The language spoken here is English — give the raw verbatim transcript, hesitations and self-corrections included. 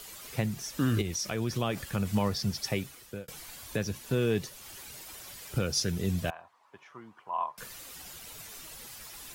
Kent mm. is. I always liked kind of Morrison's take that there's a third person in there, the true Clark,